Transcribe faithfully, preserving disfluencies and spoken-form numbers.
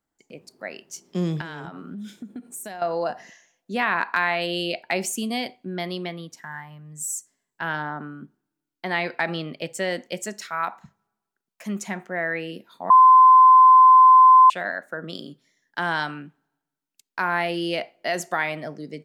it's great. Mm-hmm. Um, so yeah, I, I've seen it many, many times. Um, and I, I mean, it's a, it's a top contemporary horror sure for me. Um, I, as Brian alluded